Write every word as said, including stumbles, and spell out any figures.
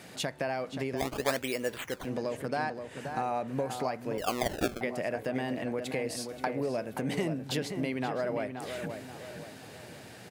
check that out. The links are going to be in the description below for that. Uh, most likely, I'm going to forget to edit them in, in which case I will edit them in, just maybe not right away.